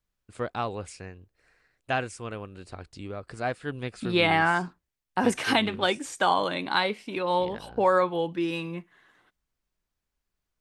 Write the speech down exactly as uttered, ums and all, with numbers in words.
for Ellison. That is what I wanted to talk to you about, because I've heard mixed reviews. Yeah, I was kind reviews. of like stalling. I feel yeah. horrible being